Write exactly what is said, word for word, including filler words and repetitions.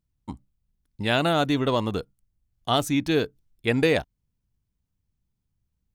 ഞാനാ ആദ്യം ഇവിടെ വന്നത്, ആ സീറ്റ് എന്റെയാ.